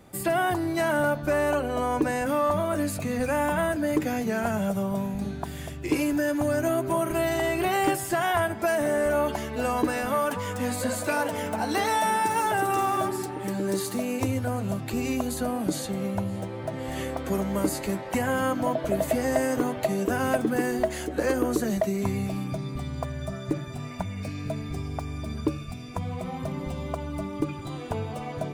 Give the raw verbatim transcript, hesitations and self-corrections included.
Extraña, pero lo mejor es quedarme callado. Y me muero por regresar, pero lo mejor es estar alejados. El destino lo quiso así. Por más que te amo, prefiero quedarme lejos de ti.